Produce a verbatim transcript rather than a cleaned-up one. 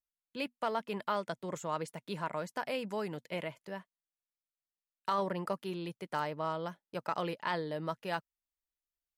Lippalakin alta tursuavista kiharoista ei voinut erehtyä. Aurinko killitti taivaalla, joka oli ällömakea